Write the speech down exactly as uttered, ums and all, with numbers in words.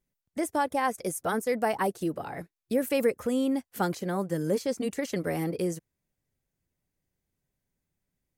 This podcast is sponsored by I Q Bar. Your favorite clean, functional, delicious nutrition brand is